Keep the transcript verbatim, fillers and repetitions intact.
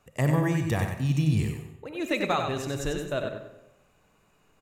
emory dot e d u. When you think about businesses that are